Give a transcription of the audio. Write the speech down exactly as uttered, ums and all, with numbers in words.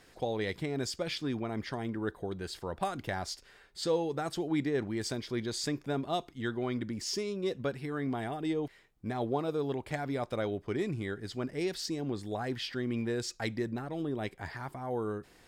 quality I can, especially when I'm trying to record this for a podcast. So that's what we did. We essentially just synced them up. You're going to be seeing it, but hearing my audio. Now, one other little caveat that I will put in here is when A F C M was live streaming this, I did not only like a half hour